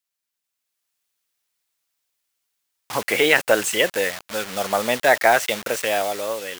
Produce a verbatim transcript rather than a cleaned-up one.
Ok, hasta el siete. Pues normalmente acá siempre se ha evaluado del